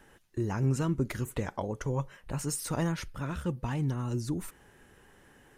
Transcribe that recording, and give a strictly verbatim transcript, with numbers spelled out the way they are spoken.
Langsam begriff der Autor, dass es zu einer Sprache beinahe so